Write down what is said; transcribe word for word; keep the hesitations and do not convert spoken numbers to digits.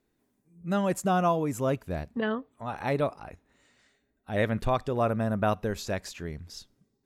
No, it's not always like that. No? I don't. I, I haven't talked to a lot of men about their sex dreams.